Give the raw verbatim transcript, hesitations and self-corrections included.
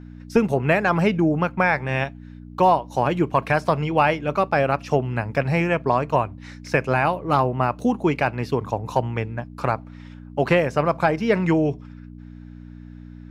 ซึ่งผมแนะนำให้ดูมากๆนะฮะก็ขอให้หยุดพอดแคสต์ตอนนี้ไว้แล้วก็ไปรับชมหนังกันให้เรียบร้อยก่อนเสร็จแล้วเรามาพูดคุยกันในส่วนของคอมเมนต์นะครับโอเคสำหรับใครที่ยังอยู่